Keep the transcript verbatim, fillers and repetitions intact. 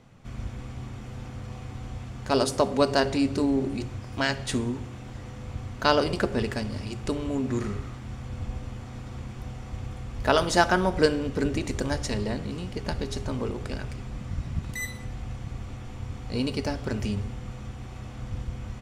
Kalau stopwatch tadi itu maju, kalau ini kebalikannya, hitung mundur. Kalau misalkan mau berhenti di tengah jalan, ini kita pencet tombol oke lagi. Nah, ini kita berhenti.